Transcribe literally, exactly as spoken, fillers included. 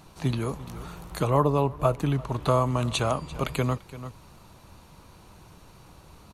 Tilló, que a l'hora del pati li portava menjar perquè no